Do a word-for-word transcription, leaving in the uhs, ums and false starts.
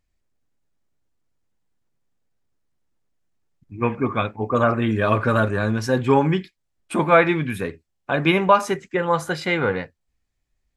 Yok yok abi, o kadar değil ya, o kadar değil. Yani mesela John Wick çok ayrı bir düzey. Hani benim bahsettiklerim aslında şey böyle.